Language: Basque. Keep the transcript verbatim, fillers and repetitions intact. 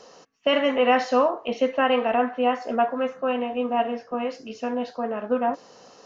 Zer den eraso, ezetzaren garrantziaz, emakumezkoen egin beharrezkoez, gizonezkoen arduraz...